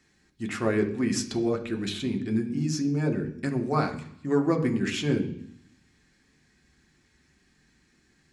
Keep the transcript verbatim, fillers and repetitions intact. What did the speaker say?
You try at least to lock your machine in an easy manner, and whack, you are rubbing your shin.